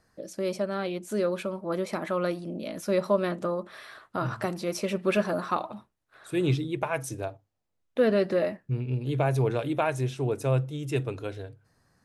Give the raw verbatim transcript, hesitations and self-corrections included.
所以相当于自由生活就享受了一年，所以后面都啊、嗯，感觉其实不是很好。所以你是一八级的，对对对。嗯嗯，一八级我知道，一八级是我教的第一届本科生。